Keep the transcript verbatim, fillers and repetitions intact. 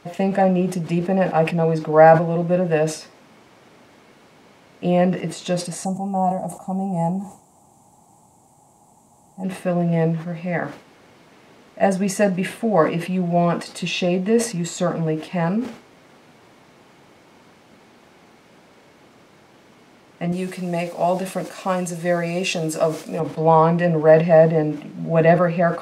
I think I need to deepen it. I can always grab a little bit of this. And it's just a simple matter of coming in and filling in her hair. As we said before, if you want to shade this, you certainly can. And you can make all different kinds of variations of, you know, blonde and redhead and whatever hair